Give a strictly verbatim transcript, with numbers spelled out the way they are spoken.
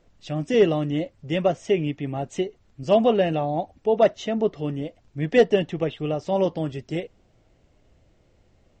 像这老年电把生意比马车，让不来了，不把全部拖年，没别等就把修了上了当就得。